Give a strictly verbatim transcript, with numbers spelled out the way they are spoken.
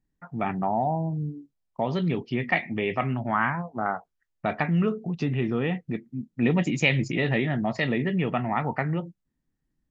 và nó có rất nhiều khía cạnh về văn hóa và và các nước của trên thế giới ấy. Người- Nếu mà chị xem thì chị sẽ thấy là nó sẽ lấy rất nhiều văn hóa của các nước.